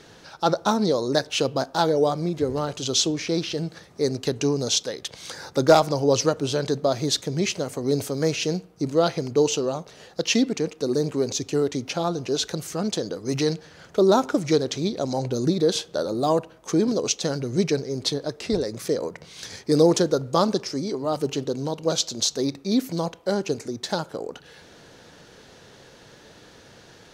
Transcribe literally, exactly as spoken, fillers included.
at the annual lecture by Arewa Media Writers Association in Kaduna State. The governor, who was represented by his Commissioner for Information, Ibrahim Dosara, attributed the lingering security challenges confronting the region to lack of unity among the leaders that allowed criminals turn the region into a killing field. He noted that banditry ravaging the northwestern state, if not urgently tackled,